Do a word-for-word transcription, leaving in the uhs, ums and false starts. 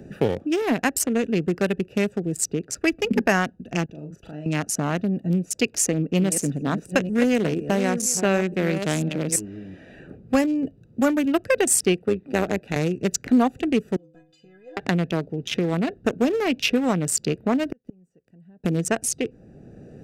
before. Yeah, absolutely. We've got to be careful with sticks. We think about our dogs playing outside and, and sticks seem innocent yes, enough, but really they are so very dangerous. When when we look at a stick, we go, okay, it can often be full of bacteria and a dog will chew on it, but when they chew on a stick, one of the things that can happen is that stick